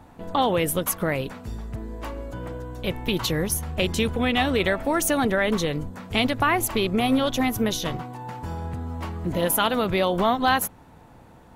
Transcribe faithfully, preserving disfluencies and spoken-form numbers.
always looks great. It features a two point oh liter four-cylinder engine and a five-speed manual transmission. This automobile won't last